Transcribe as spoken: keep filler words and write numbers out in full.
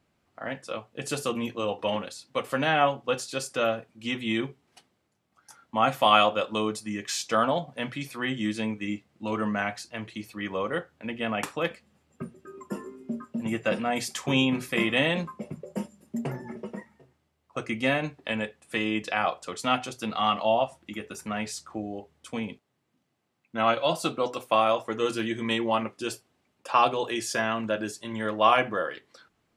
All right, so it's just a neat little bonus. But for now, let's just uh, give you my file that loads the external M P three using the LoaderMax M P three loader. And again, I click, and you get that nice tween fade in. Click again, and it fades out. So it's not just an on-off, you get this nice, cool tween. Now I also built a file for those of you who may want to just toggle a sound that is in your library.